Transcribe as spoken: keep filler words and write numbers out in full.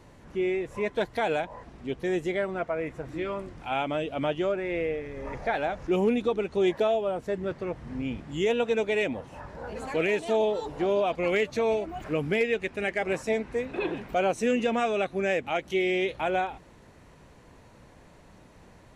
Que si esto escala y ustedes llegan a una paralización a, ma a mayor eh, escala, los únicos perjudicados van a ser nuestros niños. Y es lo que no queremos. Por eso yo aprovecho los medios que están acá presentes para hacer un llamado a la JUNAEP a que a la